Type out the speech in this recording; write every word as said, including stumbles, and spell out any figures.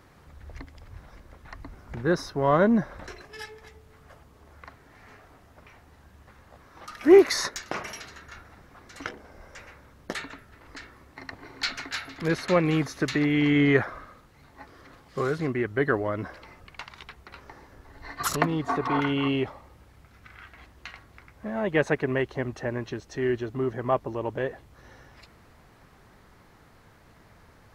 This one leaks. This one needs to be, oh, this is going to be a bigger one. He needs to be, well, I guess I can make him ten inches too, just move him up a little bit.